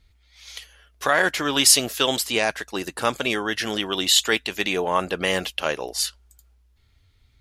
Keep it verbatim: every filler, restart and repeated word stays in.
Prior to releasing films theatrically, the company originally released straight-to-video on-demand titles.